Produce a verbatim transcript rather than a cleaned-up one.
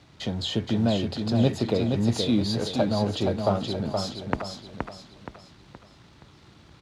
should be made to mitigate the misuse of technology advancements.